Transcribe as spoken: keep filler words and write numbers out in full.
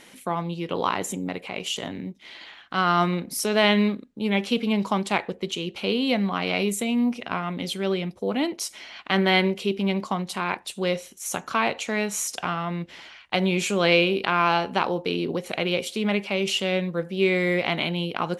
from utilizing medication. Um, so then, you know, keeping in contact with the G P and liaising um, is really important. And then keeping in contact with psychiatrist, um, and usually uh, that will be with A D H D medication, review, and any other